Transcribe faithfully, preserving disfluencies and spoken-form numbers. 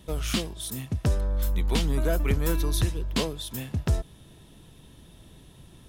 Пошел с ней, не помню, как приметил себе твой смех.